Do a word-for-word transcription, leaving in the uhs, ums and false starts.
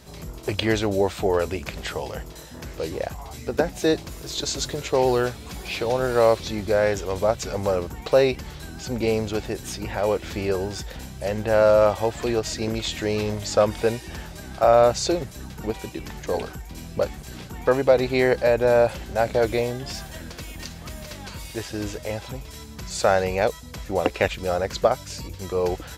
a Gears of War four Elite controller. But yeah, but that's it. It's just this controller, showing it off to you guys. I'm about to, I'm gonna play some games with it, see how it feels, and uh, hopefully you'll see me stream something uh, soon with the new controller. But for everybody here at uh, Knockout Games, this is Anthony signing out. If you want to catch me on Xbox, you can go